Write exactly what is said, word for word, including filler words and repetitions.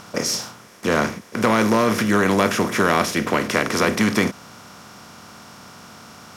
place. Yeah. Though I love your intellectual curiosity point, Ken, because I do think